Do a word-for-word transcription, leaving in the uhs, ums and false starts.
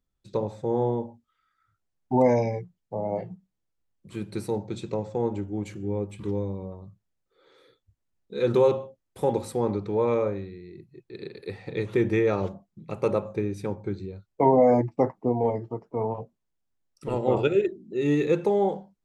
Petit enfant, Ouais, ouais. tu te sens petit enfant, du coup, tu dois, tu dois, elle doit prendre soin de toi et et- et t'aider à, à t'adapter, si on peut dire. Ouais, exactement, exactement. En C'est en ça. vrai, et étant